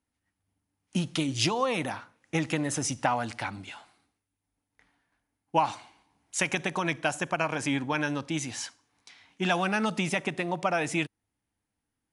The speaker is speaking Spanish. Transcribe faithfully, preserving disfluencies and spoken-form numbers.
y que yo era el que necesitaba el cambio. ¡Wow! Sé que te conectaste para recibir buenas noticias. Y la buena noticia que tengo para decir